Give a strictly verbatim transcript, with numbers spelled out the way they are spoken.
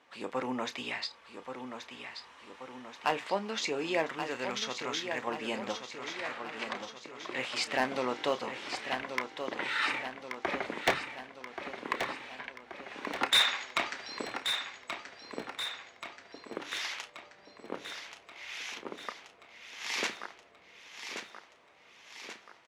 Yo por unos días, yo por unos días, yo por unos días. Al fondo se oía el ruido de los otros revolviendo, revolviendo, registrándolo todo, registrándolo todo, registrándolo todo, registrándolo todo, registrándolo todo.